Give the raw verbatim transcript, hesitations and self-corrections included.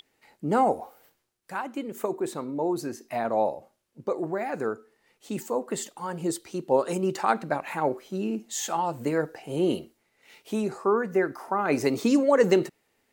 No, God didn't focus on Moses at all, but rather he focused on his people, and he talked about how he saw their pain. He heard their cries, and he wanted them to